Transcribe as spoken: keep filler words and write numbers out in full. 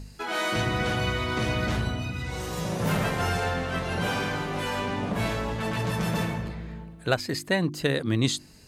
L'assistente ministro